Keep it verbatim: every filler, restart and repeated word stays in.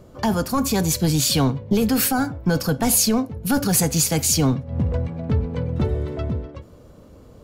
À votre entière disposition. Les dauphins, notre passion, votre satisfaction.